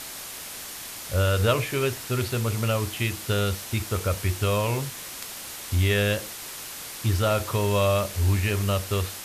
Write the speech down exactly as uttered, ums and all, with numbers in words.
Ďalšiu vec, ktorú sa môžeme naučiť z týchto kapitol, je Izákova húževnatosť